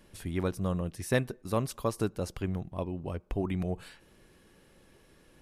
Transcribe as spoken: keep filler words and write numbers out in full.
für jeweils neunundneunzig Cent. Sonst kostet das Premium-Abo bei Podimo